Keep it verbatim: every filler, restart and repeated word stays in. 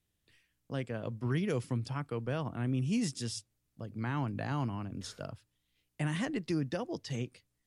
like a, a burrito from Taco Bell. And I mean, he's just like mowing down on it and stuff. And I had to do a double take